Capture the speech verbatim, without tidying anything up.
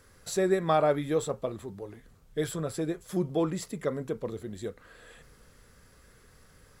Sede maravillosa para el fútbol. ¿eh? Es una sede futbolísticamente por definición.